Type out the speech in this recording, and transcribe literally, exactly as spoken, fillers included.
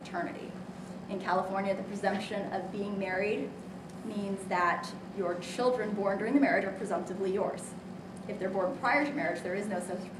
paternity. In California, the presumption of being married means that your children born during the marriage are presumptively yours. If they're born prior to marriage, there is no such